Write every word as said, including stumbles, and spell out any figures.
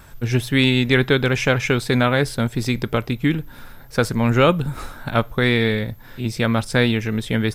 Je suis directeur de recherche au C N R S en physique de particules. Ça, c'est mon job. Après, ici à Marseille, je me suis investi